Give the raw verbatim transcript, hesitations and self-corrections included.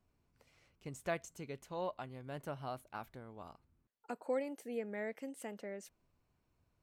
can start to take a toll on your mental health after a while. According to the American Centers